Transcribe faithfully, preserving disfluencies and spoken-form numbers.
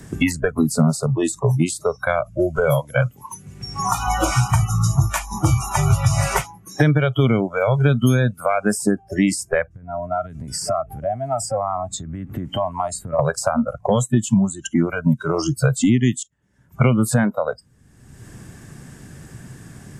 izbeglicama sa Bliskog istoka u Beogradu. Temperatura u Beogradu je dvadeset tri stepena u narednih sat vremena. Sa vama će biti ton majstor Aleksandar Kostić, muzički urednik Ružica Ćirić, producent Aleksandar